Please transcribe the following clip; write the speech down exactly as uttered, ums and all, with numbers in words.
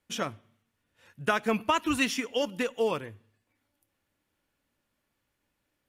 Așa, dacă în patruzeci și opt de ore